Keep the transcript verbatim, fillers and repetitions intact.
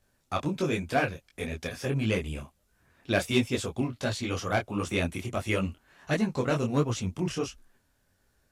A punto de entrar en el tercer milenio, las ciencias ocultas y los oráculos de anticipación hayan cobrado nuevos impulsos,